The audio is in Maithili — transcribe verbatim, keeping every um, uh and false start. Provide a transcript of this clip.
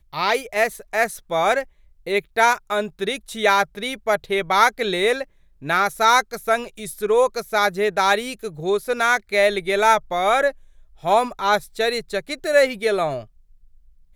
आईएसएस पर एकटा अंतरिक्ष यात्री पठेबाक लेल नासाक संग इसरोक साझेदारीक घोषणा कयल गेला पर हम आश्चर्यचकित रहि गेलहुँ।